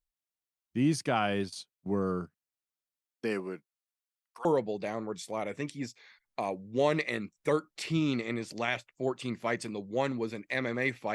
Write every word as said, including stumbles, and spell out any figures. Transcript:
These guys were, they would horrible downward slide. I think he's uh, one and thirteen in his last fourteen fights, and the one was an M M A fight.